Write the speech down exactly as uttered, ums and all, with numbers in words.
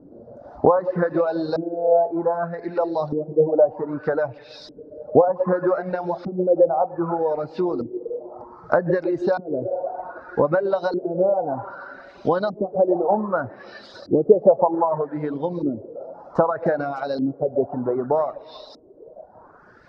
وأشهد أن لا إله إلا الله وحده لا شريك له، وأشهد أن محمدًا عبده ورسوله، أدى الرسالة وبلغ الأمانة ونصح للأمة وكشف الله به الغمة، تركنا على المحجة البيضاء